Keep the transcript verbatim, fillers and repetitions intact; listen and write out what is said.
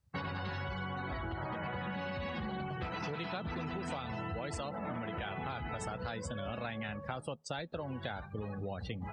สวัสดีครับคุณผู้ฟัง Voice of America ภาคภาษาไทยเสนอรายงานข่าวสดสายตรงจากกรุงวอชิงตัน